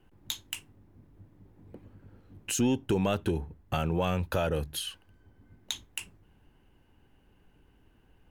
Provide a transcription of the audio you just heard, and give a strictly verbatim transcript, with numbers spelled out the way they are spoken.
two tomato and one carrot.